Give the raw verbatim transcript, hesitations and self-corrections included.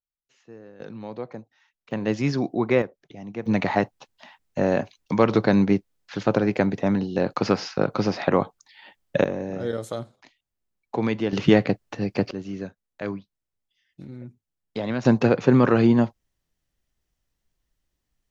بس الموضوع كان كان لذيذ و- وجاب يعني جاب نجاحات. آه، برضو كان بيت في الفترة دي كان بيتعمل قصص قصص حلوة. آه، ايوه فاهم. الكوميديا اللي فيها كانت كانت لذيذة قوي. مم. يعني مثلا انت فيلم الرهينة